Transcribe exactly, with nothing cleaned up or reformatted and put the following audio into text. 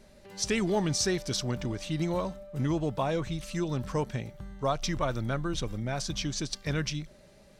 Stay warm and safe this winter with heating oil, renewable bioheat fuel, and propane. Brought to you by the members of the Massachusetts Energy